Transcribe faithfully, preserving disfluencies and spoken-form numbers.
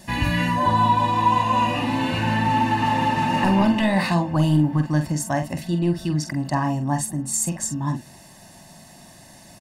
I wonder how Wayne would live his life if he knew he was going to die in less than six months.